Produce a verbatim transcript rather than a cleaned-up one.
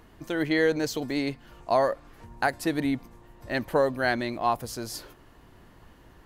Through here, and this will be our activity and programming offices.